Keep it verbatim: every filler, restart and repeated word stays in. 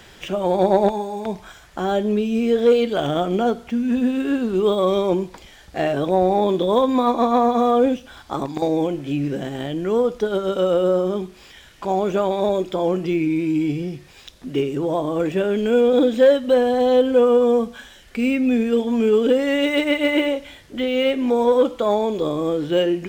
Sans admirer la nature et rendre hommage à mon divin auteur, quand j'entendis des voix jeunes et belles qui murmuraient des mots tendres et